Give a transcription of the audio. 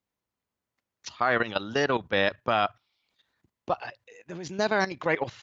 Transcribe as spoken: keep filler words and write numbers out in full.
tiring a little bit, but but there was never any great